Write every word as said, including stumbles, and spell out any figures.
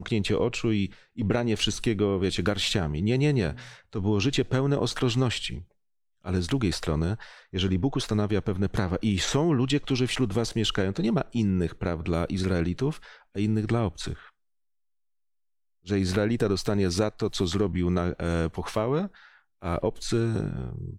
zamknięcie oczu i, i branie wszystkiego, wiecie, garściami. Nie, nie, nie. To było życie pełne ostrożności. Ale z drugiej strony, jeżeli Bóg ustanawia pewne prawa i są ludzie, którzy wśród was mieszkają, to nie ma innych praw dla Izraelitów, a innych dla obcych. Że Izraelita dostanie za to, co zrobił na e, pochwałę, a obcy